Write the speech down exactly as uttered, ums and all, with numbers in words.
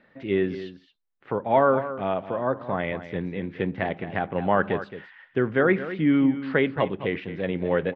is for our uh, for our clients in, in fintech and capital markets, there are very few trade publications anymore that